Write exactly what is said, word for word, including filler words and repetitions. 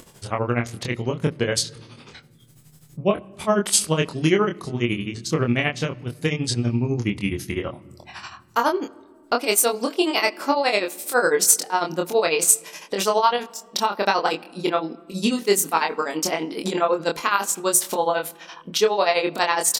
how we're going to have to take a look at this. What parts, like lyrically, sort of match up with things in the movie, do you feel? Um. Okay, so looking at Koei first, um, the voice, there's a lot of talk about, like, you know, youth is vibrant and, you know, the past was full of joy, but as